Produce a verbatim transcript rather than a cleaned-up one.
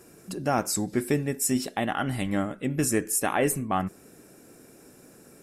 Dazu befindet sich ein Anhänger im Besitz der Eisenbahn.